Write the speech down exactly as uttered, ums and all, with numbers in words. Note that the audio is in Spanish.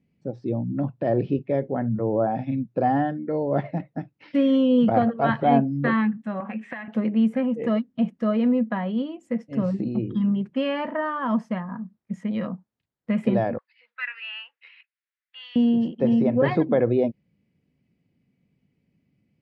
sensación nostálgica cuando vas entrando, Sí, vas cuando va, pasando. exacto, exacto. Y dices, eh, estoy, estoy en mi país, eh, estoy aquí en sí, mi tierra, o sea, qué sé yo, te sientes claro, súper bien. Y, te y sientes bueno, súper bien.